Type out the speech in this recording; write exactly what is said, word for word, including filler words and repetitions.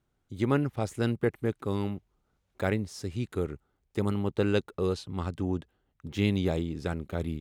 یِمن فصلن پٮ۪ٹھ مےٚ کٲم کرٕنۍ صحیح کٔر تِمن مُتعلق ٲس محدوٗد جیٖن یٲیی زانکٲری۔